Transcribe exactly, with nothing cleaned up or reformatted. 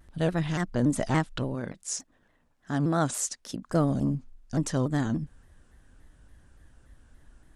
whatever happens afterwards, I must keep going until then.